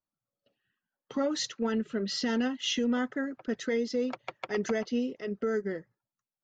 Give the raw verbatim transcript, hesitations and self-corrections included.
Prost won from Senna, Schumacher, Patrese, Andretti and Berger.